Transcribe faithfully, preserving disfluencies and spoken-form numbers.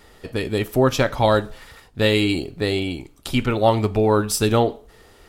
They they forecheck hard. They they keep it along the boards. They don't